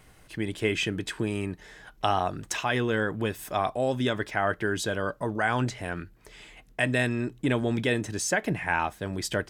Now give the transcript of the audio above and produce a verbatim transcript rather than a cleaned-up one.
communication between um, Tyler with uh, all the other characters that are around him. And then, you know, when we get into the second half and we start